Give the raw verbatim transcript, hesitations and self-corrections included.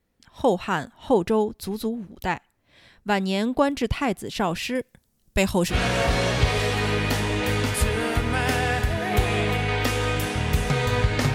后汉、后周足足五代，晚年官至太子少师，被后世